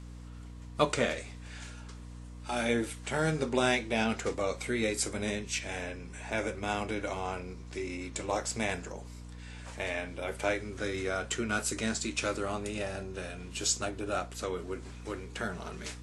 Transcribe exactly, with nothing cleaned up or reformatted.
Okay, I've turned the blank down to about three eighths of an inch and have it mounted on the deluxe mandrel. And I've tightened the uh, two nuts against each other on the end and just snugged it up so it would, wouldn't turn on me.